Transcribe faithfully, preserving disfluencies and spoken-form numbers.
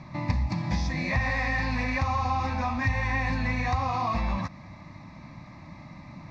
שיהיה לי עוד